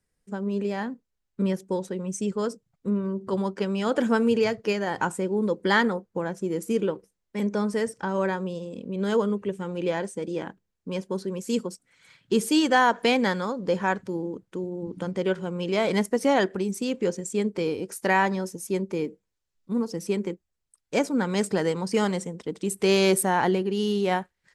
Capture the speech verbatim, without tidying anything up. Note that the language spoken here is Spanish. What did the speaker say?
familia, mi esposo y mis hijos, mm, como que mi otra familia queda a segundo plano, por así decirlo. Entonces, ahora mi, mi nuevo núcleo familiar sería mi esposo y mis hijos. Y sí, da pena, ¿no? Dejar tu, tu, tu anterior familia, en especial al principio, se siente extraño, se siente, uno se siente, es una mezcla de emociones entre tristeza, alegría,